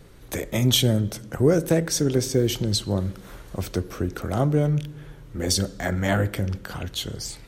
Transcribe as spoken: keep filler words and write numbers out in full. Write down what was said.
The ancient Huatec civilization is one of the pre-Columbian Mesoamerican cultures.